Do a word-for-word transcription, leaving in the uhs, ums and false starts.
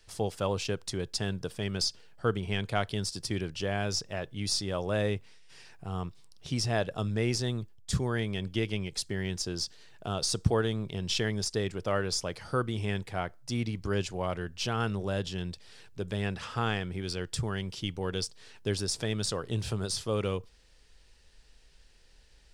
full fellowship to attend the famous Herbie Hancock Institute of Jazz at U C L A. Um, he's had amazing touring and gigging experiences, uh, supporting and sharing the stage with artists like Herbie Hancock, Dee Dee Bridgewater, John Legend, the band Haim. He was their touring keyboardist. There's this famous or infamous photo